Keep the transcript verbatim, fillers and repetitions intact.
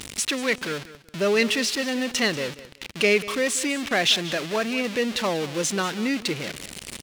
Mister Wicker, though interested and attentive, gave Chris the impression that what he had been told was not new to him.